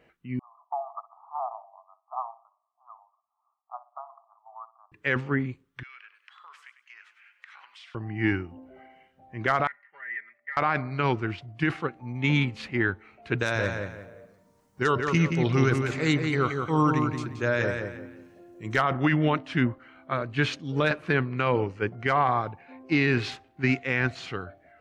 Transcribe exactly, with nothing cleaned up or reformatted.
You own the cattle on a thousand hills. I thank you, Lord, that every good and perfect gift comes from you. And God, I pray, and God, I know there's different needs here today. There are there people, people who have came here hurting today. And God, we want to uh, just let them know that God is the answer.